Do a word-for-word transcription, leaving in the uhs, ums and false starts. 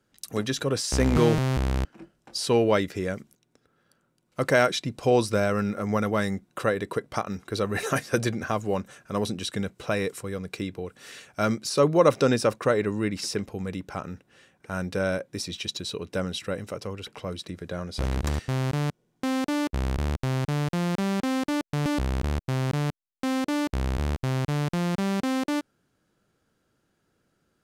We've just got a single saw wave here. Okay, I actually paused there and, and went away and created a quick pattern because I realised I didn't have one and I wasn't just going to play it for you on the keyboard. Um, so what I've done is I've created a really simple MIDI pattern, and uh, this is just to sort of demonstrate. In fact, I'll just close Diva down a second.